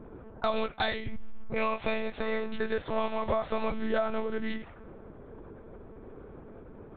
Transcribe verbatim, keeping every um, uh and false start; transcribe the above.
I would, I, you know what I'm saying, saying this one about some of you, y'all know what it is.